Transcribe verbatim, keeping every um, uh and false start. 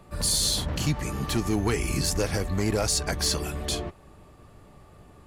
keeping to the ways that have made us excellent.